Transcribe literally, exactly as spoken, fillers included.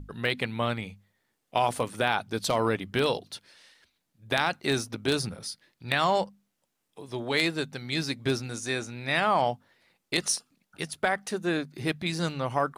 making money off of that that's already built. That is the business. Now, the way that the music business is now, it's it's back to the hippies and the hardcore